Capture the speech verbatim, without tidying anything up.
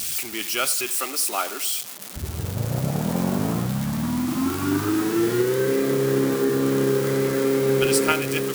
can be adjusted from the sliders. But it's kind of difficult.